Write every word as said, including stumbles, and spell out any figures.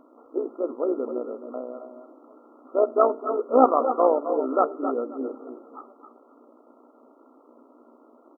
He said, wait a minute, man. Said, don't you ever call me lucky again.